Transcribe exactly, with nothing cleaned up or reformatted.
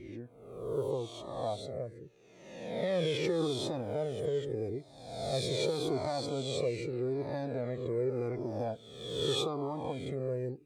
here, across the country. And as chairman of the Senate Veterans Affairs Committee, I successfully passed legislation during the pandemic to waive medical debt for some one point two million